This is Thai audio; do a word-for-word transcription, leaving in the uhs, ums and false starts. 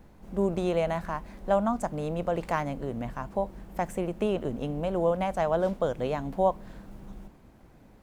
ดูดีเลยนะคะแล้วนอกจากนี้มีบริการอย่างอื่นไหมคะพวก facility อื่นๆเองไม่รู้แน่ใจว่าเริ่มเปิดหรือยังพวก